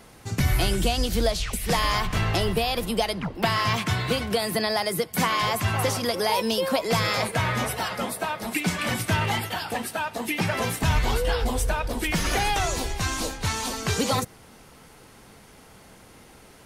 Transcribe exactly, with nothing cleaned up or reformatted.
Ain't gang if you let shit slide. Ain't bad if you gotta ride. Big guns and a lot of zip ties. Said she look like me, quit lying. Don't stop, don't stop, the beat can't stop. Won't stop, the beat won't stop, won't stop, won't stop, the beat. We gon'